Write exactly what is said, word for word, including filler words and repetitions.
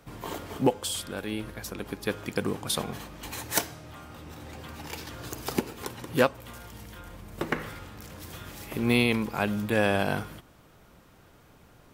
box dari Excelibit Z tiga dua nol. Yap, ini ada